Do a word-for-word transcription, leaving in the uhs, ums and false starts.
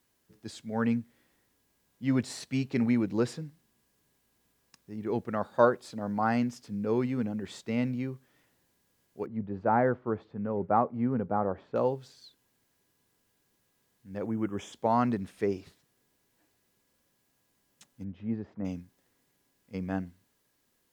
this morning you would speak and we would listen, that you'd open our hearts and our minds to know you and understand you, what you desire for us to know about you and about ourselves, and that we would respond in faith. In Jesus' name, amen.